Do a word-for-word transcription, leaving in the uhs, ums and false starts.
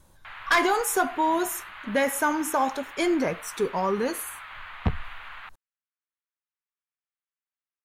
I don't suppose there's some sort of index to all this?